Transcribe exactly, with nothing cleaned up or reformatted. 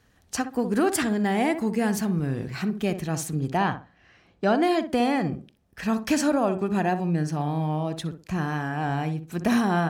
첫 곡으로 장은아의 고귀한 선물 함께 들었습니다. 연애할 땐 그렇게 서로 얼굴 바라보면서 좋다, 이쁘다